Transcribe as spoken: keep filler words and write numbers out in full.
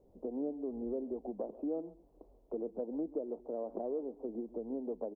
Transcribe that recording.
teniendo un nivel de ocupación que le permite a los trabajadores seguir teniendo para